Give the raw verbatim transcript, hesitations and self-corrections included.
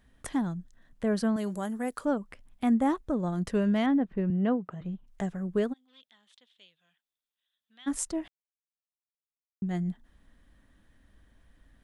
town there was only one red cloak, and that belonged to a man of whom nobody ever willingly asked a favor. Master Men.